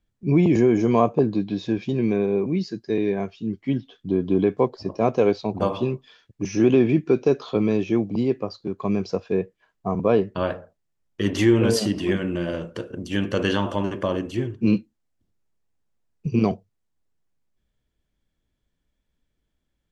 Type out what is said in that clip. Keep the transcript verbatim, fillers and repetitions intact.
Oui, je, je me rappelle de, de ce film. Euh, oui, c'était un film culte de, de l'époque. C'était intéressant comme film. Bah, Je l'ai vu peut-être, mais j'ai oublié parce que quand même, ça fait un bail. ouais. Et Dune Euh, aussi, oui. Dune, euh, t'as- Dune, t'as déjà entendu parler de Dune? N- non.